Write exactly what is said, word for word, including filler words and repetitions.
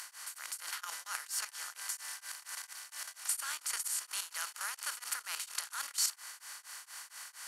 difference in how water circulates. Scientists need a breadth of information to understand